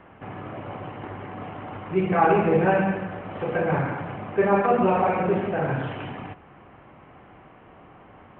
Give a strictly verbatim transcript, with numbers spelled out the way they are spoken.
dikali dengan setengah. Kenapa delapan itu setengah?